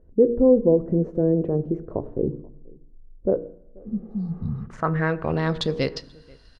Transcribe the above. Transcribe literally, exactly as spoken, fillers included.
Luitpold Wolkenstein drank his coffee, but somehow gone out of it.